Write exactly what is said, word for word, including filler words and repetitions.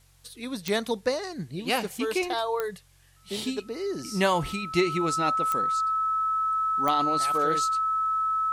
he was Gentle Ben. He was yeah, the first came, Howard into he, the biz. No, he did. He was not the first. Ron was After first.